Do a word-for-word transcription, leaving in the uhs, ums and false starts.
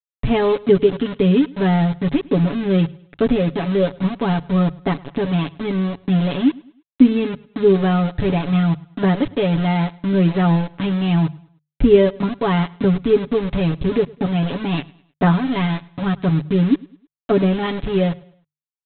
Theo điều kiện kinh tế và sở thích của mỗi người, có thể chọn lựa món quà phù hợp tặng cho mẹ nhân ngày lễ. Tuy nhiên, dù vào thời đại nào và bất kể là người giàu hay nghèo, thì món quà đầu tiên không thể thiếu được trong ngày lễ mẹ, đó là hoa cẩm chướng. Ở Đài Loan thì